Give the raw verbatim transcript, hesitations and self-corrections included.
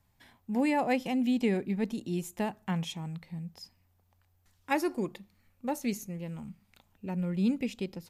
wo ihr euch ein Video über die Ester anschauen könnt. Also gut, was wissen wir nun? Lanolin besteht aus